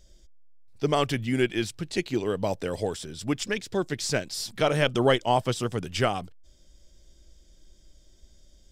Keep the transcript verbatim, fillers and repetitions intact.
The mounted unit is particular about their horses, which makes perfect sense. Gotta have the right officer for the job.